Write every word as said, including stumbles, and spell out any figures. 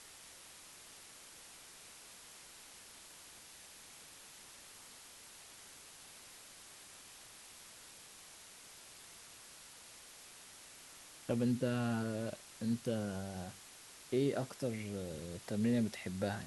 طب انت انت ايه اكتر تمرينة بتحبها؟